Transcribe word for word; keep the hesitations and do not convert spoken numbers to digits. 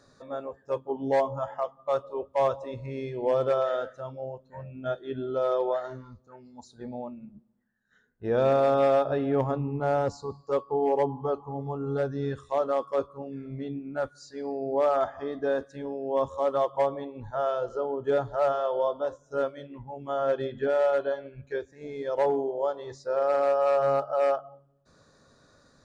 آمنوا اتقوا الله حق تقاته ولا تموتن إلا وأنتم مسلمون. يا أيها الناس اتقوا ربكم الذي خلقكم من نفس واحدة وخلق منها زوجها وبث منهما رجالا كثيرا ونساء